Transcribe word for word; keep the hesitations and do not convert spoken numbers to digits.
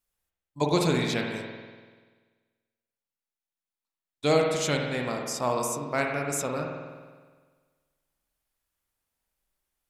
Bogota diyeceğim ya. dört üç öndeyim abi, sağ olasın. Benden de sana